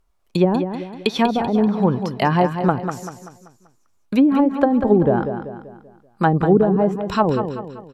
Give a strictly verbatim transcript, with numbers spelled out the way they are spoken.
Ja, ich habe einen Hund, er heißt Max. Wie heißt dein Bruder? Mein Bruder heißt Paul.